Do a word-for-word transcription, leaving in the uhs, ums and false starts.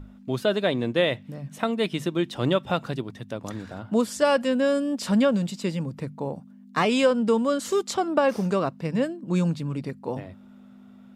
모사드가 있는데 네. 상대 기습을 전혀 파악하지 못했다고 합니다. 모사드는 전혀 눈치채지 못했고 아이언돔은 수천 발 공격 앞에는 무용지물이 됐고 네.